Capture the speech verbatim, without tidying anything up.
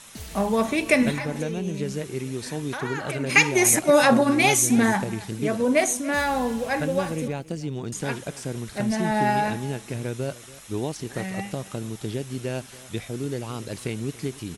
هو في كان البرلمان الجزائري يصوت بالأغلبية حد اسمه أبو نسمة يا أبو نسمة وقال له المغرب يعتزم إنتاج أكثر من خمسين بالمئة من الكهرباء بواسطة الطاقة المتجددة بحلول العام ألفين وثلاثين.